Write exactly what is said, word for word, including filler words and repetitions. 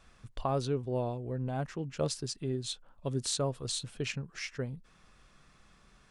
of positive law where natural justice is of itself a sufficient restraint.